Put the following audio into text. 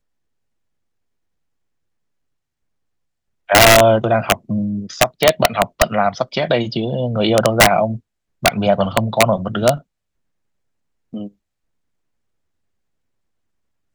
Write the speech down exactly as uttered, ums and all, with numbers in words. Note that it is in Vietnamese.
Ờ, tôi đang học ừ, sắp chết, bận học bận làm sắp chết đây chứ người yêu đâu ra ông, bạn bè còn không có nổi một đứa. Ừ.